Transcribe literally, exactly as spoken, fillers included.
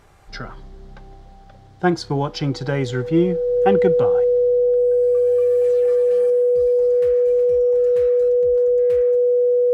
Thanks for watching today's review, and goodbye.